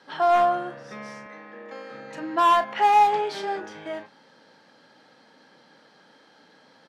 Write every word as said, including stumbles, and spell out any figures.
hosts to my patient hip.